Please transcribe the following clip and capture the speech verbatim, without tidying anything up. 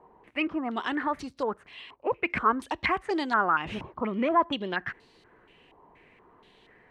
thinking them unhealthy thoughts, it becomes a pattern in our life. このネガティブな